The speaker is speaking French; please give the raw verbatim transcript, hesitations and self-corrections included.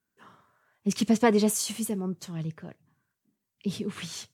Est-ce qu'il passe pas déjà suffisamment de temps à l'école? Et oui,